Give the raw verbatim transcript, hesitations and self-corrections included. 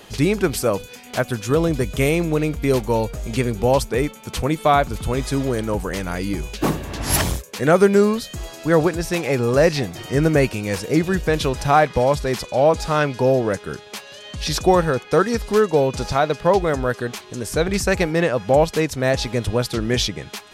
redeemed himself after drilling the game-winning field goal and giving Ball State the twenty-five to twenty-two win over N I U. In other news, we are witnessing a legend in the making as Avery Finchel tied Ball State's all-time goal record. She scored her thirtieth career goal to tie the program record in the seventy-second minute of Ball State's match against Western Michigan.